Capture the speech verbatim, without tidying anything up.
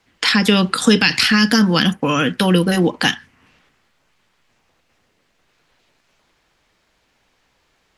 他就会把他干不完的活都留给我干。